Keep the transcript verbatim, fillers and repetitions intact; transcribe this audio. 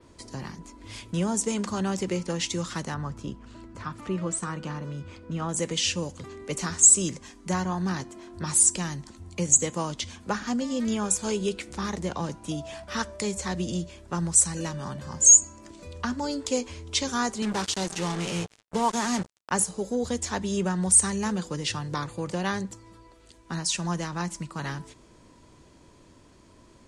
دارند. نیاز به امکانات بهداشتی و خدماتی، تفریح و سرگرمی، نیاز به شغل، به تحصیل، درآمد، مسکن، ازدواج و همه نیازهای یک فرد عادی حق طبیعی و مسلم آنهاست. اما اینکه چقدر این بخش از جامعه واقعاً از حقوق طبیعی و مسلم خودشان برخوردارند، من از شما دعوت می‌کنم